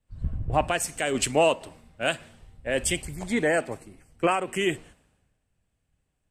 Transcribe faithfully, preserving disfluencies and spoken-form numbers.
O rapaz que caiu de moto, né, é, tinha que vir direto aqui. Claro que